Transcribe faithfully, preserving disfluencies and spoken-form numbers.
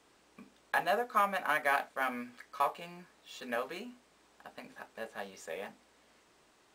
Another comment I got from Caulking Shinobi, I think that's how you say it.